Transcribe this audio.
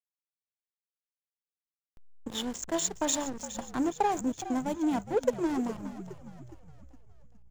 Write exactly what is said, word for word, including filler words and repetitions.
Джой, скажи, пожалуйста, а на праздничного дня будет моя мама?